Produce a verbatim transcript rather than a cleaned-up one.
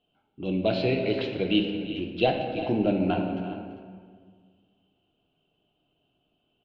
d'on va ser extradit, jutjat i condemnat.